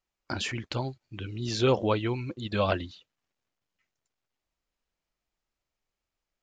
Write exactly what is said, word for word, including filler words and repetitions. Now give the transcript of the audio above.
Un sultan de Mysore Royaume Hyder Ali.